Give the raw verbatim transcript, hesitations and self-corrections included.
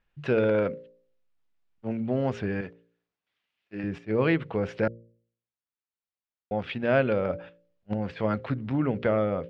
Euh, donc bon, c'est c'est c'est horrible quoi. C'était en finale, euh, on- sur un coup de boule, on perd.